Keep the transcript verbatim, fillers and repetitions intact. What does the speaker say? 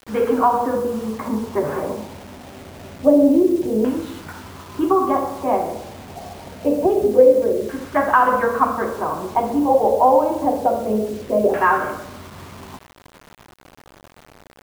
They can also be consistent. When you change, people get scared. It takes bravery to step out of your comfort zone, and people will always have something to say about it.